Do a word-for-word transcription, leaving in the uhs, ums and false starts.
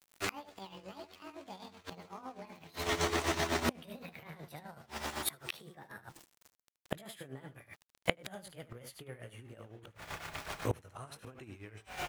Right there, night and day, in all weathers. You're doing a grand job, so keep it up. But just remember, it does get riskier as you get older. Over the past twenty years,